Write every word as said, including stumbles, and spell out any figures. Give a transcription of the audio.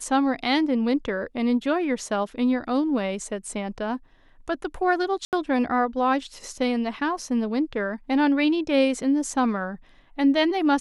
let summer end in winter and enjoy yourself in your own way," said Santa. "But the poor little children are obliged to stay in the house in the winter and on rainy days in the summer, and then they must